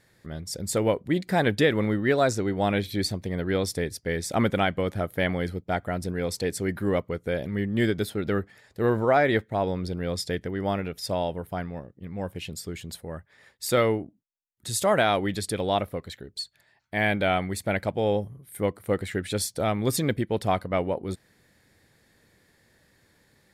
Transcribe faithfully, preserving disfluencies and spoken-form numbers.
And so what we kind of did when we realized that we wanted to do something in the real estate space, Amit and I both have families with backgrounds in real estate, so we grew up with it, and we knew that this were, there were there were a variety of problems in real estate that we wanted to solve or find more you know, more efficient solutions for. So to start out, we just did a lot of focus groups, and um, we spent a couple focus groups just um, listening to people talk about what was